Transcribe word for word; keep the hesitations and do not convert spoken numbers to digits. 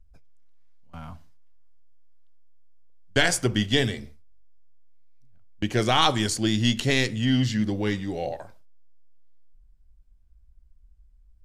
Wow. That's the beginning. Because obviously he can't use you the way you are.